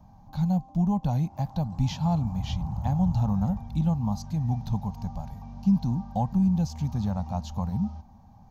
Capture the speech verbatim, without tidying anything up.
খানা পুরোটাই একটা বিশাল মেশিন, এমন ধারণা ইলন মাস্ককে মুগ্ধ করতে পারে। কিন্তু অটো ইন্ডাস্ট্রিতে যারা কাজ করেন